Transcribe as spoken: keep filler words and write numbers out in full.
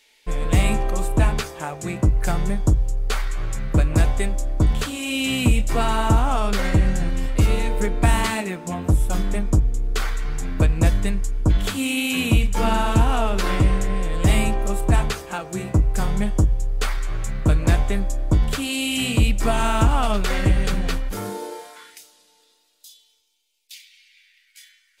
It ain't gon' stop how we coming, but nothing keep falling. Everybody wants something, but nothing keep falling. It ain't gon' stop how we coming, but nothing keep falling.